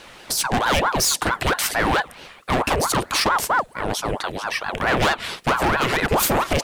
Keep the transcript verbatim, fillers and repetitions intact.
Slime ist komplett faul. Du kannst dich beschimpfen. Außer unter dieser Schreibe.